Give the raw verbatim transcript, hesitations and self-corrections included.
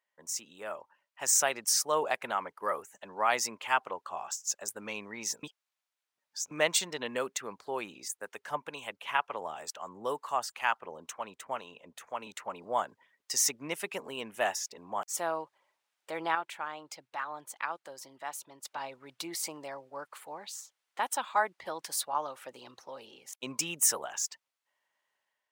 and C E O, has cited slow economic growth and rising capital costs as the main reasons. He mentioned in a note to employees that the company had capitalized on low-cost capital in twenty twenty and twenty twenty-one to significantly invest in one. So they're now trying to balance out those investments by reducing their workforce? That's a hard pill to swallow for the employees. Indeed, Celeste.